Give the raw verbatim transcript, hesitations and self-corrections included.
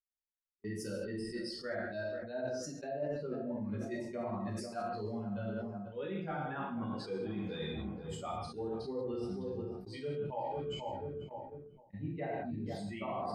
It's uh, it's it's scrapped. That that's that episode one. It's, it's gone. It's that was a one and done. Well, anytime Mountain Monk says anything, stop. It's worth listening to. Because he doesn't talk. He doesn't talk. And he's got he's got thoughts.